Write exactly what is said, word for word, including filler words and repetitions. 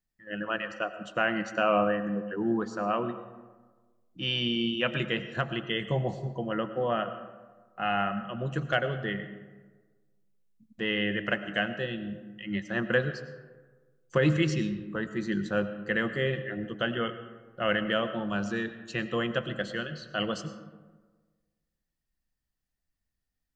En Alemania estaba Volkswagen, estaba B M W, estaba Audi. Y apliqué, apliqué como, como loco a, a, a muchos cargos de, de, de practicante en, en estas empresas. Fue difícil, fue difícil. O sea, creo que en un total yo habré enviado como más de ciento veinte aplicaciones, algo así.